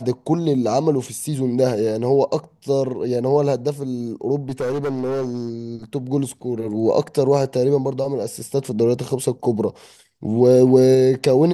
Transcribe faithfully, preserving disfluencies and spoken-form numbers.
ده كل اللي عمله في السيزون ده، يعني هو اكتر، يعني هو الهداف الاوروبي تقريبا، ان هو التوب جول سكورر، واكتر واحد تقريبا برضه عمل اسيستات في الدوريات الخمسه الكبرى، و- وكون